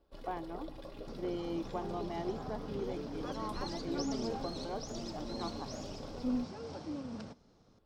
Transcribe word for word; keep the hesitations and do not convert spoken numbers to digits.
¿no? De cuando me ha dicho así de que no, como que yo tengo el control, pues se enoja.